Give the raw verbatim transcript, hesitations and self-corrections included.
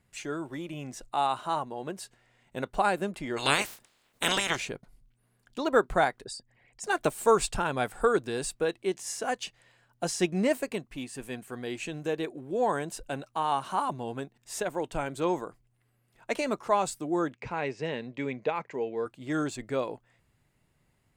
Scripture readings aha moments and apply them to your life and leadership. Deliberate practice. It's not the first time I've heard this, but it's such a significant piece of information that it warrants an aha moment several times over. I came across the word Kaizen doing doctoral work years ago.